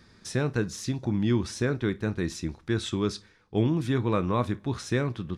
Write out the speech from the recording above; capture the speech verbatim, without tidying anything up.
de cinco mil cento e oitenta e cinco pessoas, ou um vírgula nove por cento do